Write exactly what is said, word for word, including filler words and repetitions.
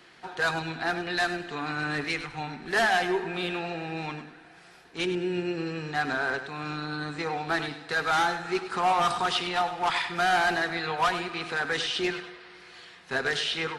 أنذرتهم أم لم تنذرهم لا يؤمنون إنما تنذر من اتبع الذكر وخشي الرحمن بالغيب فبشر فبشره